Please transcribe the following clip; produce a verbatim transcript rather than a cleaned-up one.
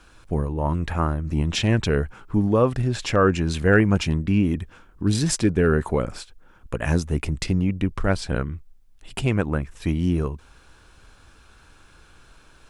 For a long time the enchanter, who loved his charges very much indeed, resisted their request, but as they continued to press him, he came at length to yield.